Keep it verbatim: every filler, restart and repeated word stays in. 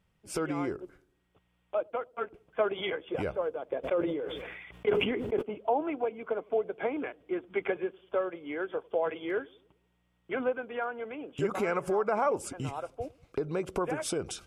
thirty years. Uh, thirty years, yeah, yeah. Sorry about that, thirty years. If, you, if the only way you can afford the payment is because it's thirty years or forty years, you're living beyond your means. You're you can't afford the house. It makes perfect exactly. sense.